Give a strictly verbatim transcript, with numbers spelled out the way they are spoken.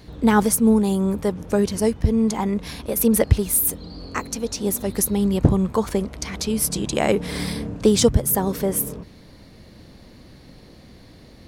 Now this morning the road has opened and it seems that police activity is focused mainly upon Gothink Tattoo Studio. The shop itself is